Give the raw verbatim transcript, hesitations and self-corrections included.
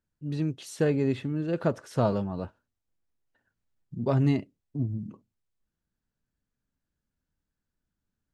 bizim kişisel gelişimimize katkı sağlamalı. Bu Hani